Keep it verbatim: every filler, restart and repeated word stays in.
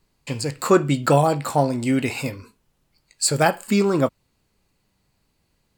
It could be God calling you to Him. So that feeling of